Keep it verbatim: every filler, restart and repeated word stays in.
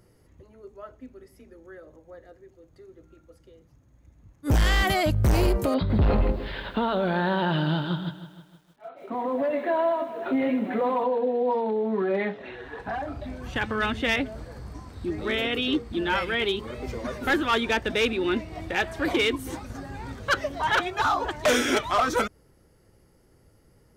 And you would want people to see the real of what other people do to people's kids. People around. Gonna wake up in glory. Chaperone Shay, you ready? You not ready? First of all, you got the baby one. That's for kids. How do you know?